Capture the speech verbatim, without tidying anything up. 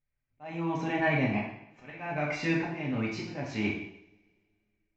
失敗を恐れないでね。それが学習過程の一部だし。